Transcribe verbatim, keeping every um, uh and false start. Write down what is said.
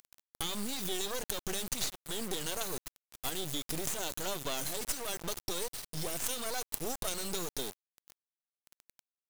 आम्ही वेळेवर कपड्यांची शिपमेंट देणार आहोत आणि विक्रीचा आकडा वाढायची वाट बघतोय याचा मला खूप आनंद होतोय.